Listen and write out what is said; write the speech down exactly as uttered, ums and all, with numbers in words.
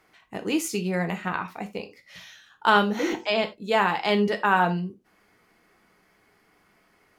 at least a year and a half, I think. Um, and yeah. And, um,